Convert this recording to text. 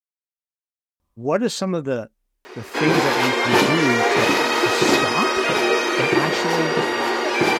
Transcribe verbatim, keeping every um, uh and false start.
what are some of the, the things that we can do to, to stop and actually